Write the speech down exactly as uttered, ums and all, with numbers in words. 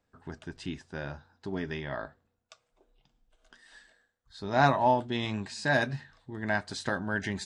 with the teeth uh, the way they are. So that all being said, we're going to have to start merging